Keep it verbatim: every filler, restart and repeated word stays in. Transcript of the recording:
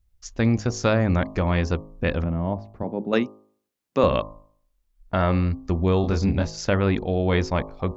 thing to say, and that guy is a bit of an arse, probably. But um, the world isn't necessarily always like hug